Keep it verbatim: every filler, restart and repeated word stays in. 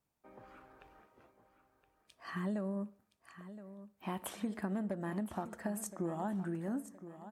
Hallo, hallo, herzlich willkommen bei meinem Podcast Raw and Real.